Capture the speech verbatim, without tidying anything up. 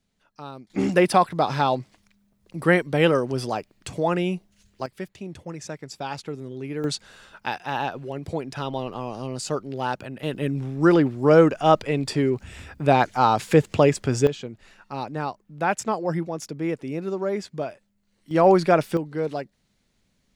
Um, they talked about how Grant Baylor was like twenty, like fifteen, twenty seconds faster than the leaders at, at one point in time on, on, on a certain lap, and, and, and really rode up into that uh, fifth place position. Uh, now, that's not where he wants to be at the end of the race, but you always got to feel good. Like,